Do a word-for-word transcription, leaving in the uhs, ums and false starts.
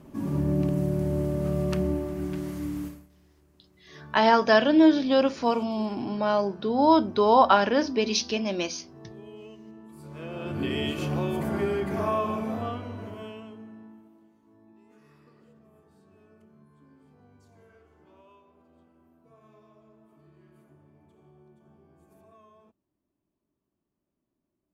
Аялдардын өзүлөрү формалдуу доо арыз беришкен эмес.